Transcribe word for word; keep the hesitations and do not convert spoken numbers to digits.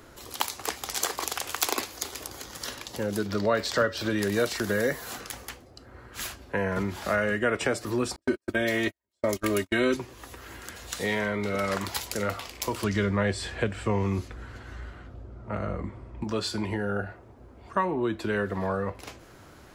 You know, I did the White Stripes video yesterday, and I got a chance to listen to it today. Sounds really good, and I'm um, gonna hopefully get a nice headphone um, listen here, probably today or tomorrow.